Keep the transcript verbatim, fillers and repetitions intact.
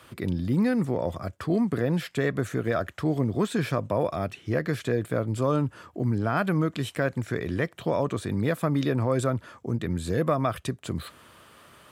In Lingen, wo auch Atombrennstäbe für Reaktoren russischer Bauart hergestellt werden sollen, um Lademöglichkeiten für Elektroautos in Mehrfamilienhäusern und im Selbermach-Tipp zum